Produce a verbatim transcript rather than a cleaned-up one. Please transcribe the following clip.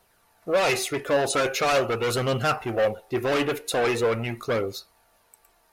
Rice recalls her childhood as an unhappy one, devoid of toys or new clothes.